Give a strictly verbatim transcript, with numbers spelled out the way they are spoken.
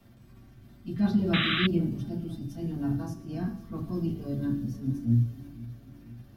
Ikasle bati gehien gustatu zitzaion argazkia krokodiloena izan zen.